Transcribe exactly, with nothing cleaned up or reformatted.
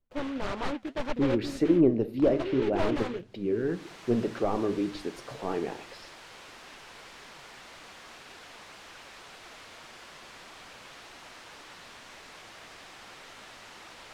We were sitting in the V I P lounge of the theater when the drama reached its climax.